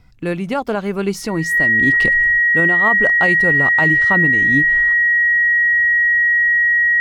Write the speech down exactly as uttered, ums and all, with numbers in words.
Le leader de la révolution islamique, l'honorable Ayatollah Ali Khamenei,